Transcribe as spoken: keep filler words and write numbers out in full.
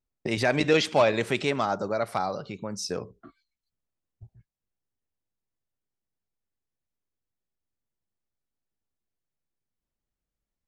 Ele já me deu spoiler, ele foi queimado. Agora fala o que aconteceu.